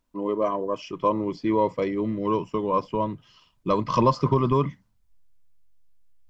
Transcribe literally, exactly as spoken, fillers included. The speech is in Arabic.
نويبع وراس شيطان وسيوة وفيوم والأقصر وأسوان. لو أنت خلصت كل دول